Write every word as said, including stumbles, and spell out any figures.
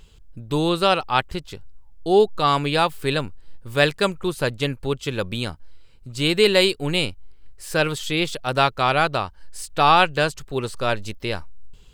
दो ज्हार अट्ठ च, ओह् कामयाब फिल्म वेलकम टू सज्जनपुर च लब्भियां, जेह्‌दे लेई उ'नें सर्वस्रेश्ठ अदाकारा दा स्टारडस्ट पुरस्कार जित्तेआ।